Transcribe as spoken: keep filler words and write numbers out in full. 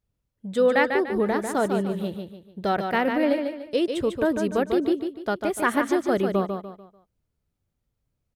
ଯୋଡ଼ାକୁ ଘୋଡ଼ା ସରି ନୁହେଁ, ଦରକାର ବେଳେ ଏଇ ଛୋଟ ଜୀବଟି ବି ତତେ ସାହାଯ୍ୟ କରିବ।